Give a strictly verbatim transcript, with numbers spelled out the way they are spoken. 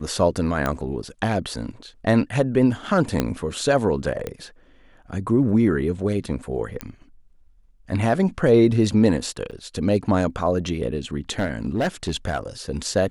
The Sultan, my uncle, was absent, and had been hunting for several days. I grew weary of waiting for him, and having prayed his ministers to make my apology at his return, left his palace and set